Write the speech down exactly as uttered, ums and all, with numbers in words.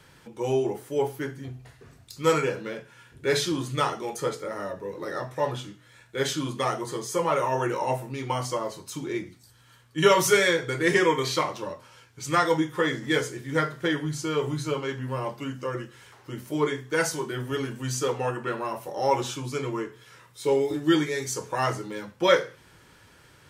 gold or four fifty. None of that, man. That shoe's not gonna touch that high, bro. Like, I promise you, that shoe's not gonna touch. Somebody already offered me my size for two eighty. You know what I'm saying? That they hit on the shot drop. It's not gonna be crazy. Yes, if you have to pay resale, resale may be around three thirty, three forty. That's what they really resale market been around for all the shoes anyway. So it really ain't surprising, man. But